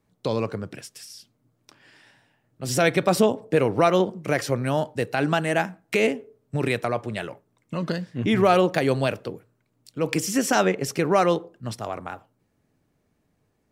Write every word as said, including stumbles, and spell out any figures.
todo lo que me prestes. No se sabe qué pasó, pero Ruddle reaccionó de tal manera que Murrieta lo apuñaló. Okay. Y Ruddle cayó muerto, güey. Lo que sí se sabe es que Ruddle no estaba armado.